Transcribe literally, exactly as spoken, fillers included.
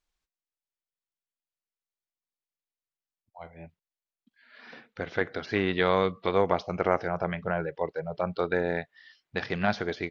Muy bien. Perfecto, sí, yo todo bastante relacionado también con el deporte, no tanto de, de gimnasio, que sí